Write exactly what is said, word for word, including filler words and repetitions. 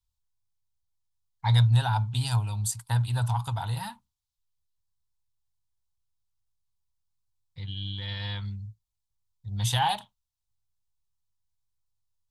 حاجة بنلعب بيها ولو مسكتها بإيدي أتعاقب عليها. ال- المشاعر.